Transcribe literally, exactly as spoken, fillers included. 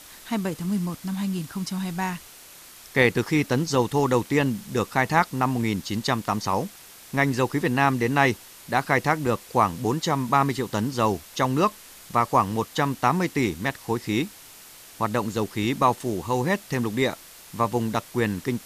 hai mươi bảy tháng mười một năm hai nghìn không trăm hai mươi ba. Kể từ khi tấn dầu thô đầu tiên được khai thác năm một nghìn chín trăm tám mươi sáu, ngành dầu khí Việt Nam đến nay đã khai thác được khoảng bốn trăm ba mươi triệu tấn dầu trong nước và khoảng một trăm tám mươi tỷ mét khối khí. Hoạt động dầu khí bao phủ hầu hết thêm lục địa và vùng đặc quyền kinh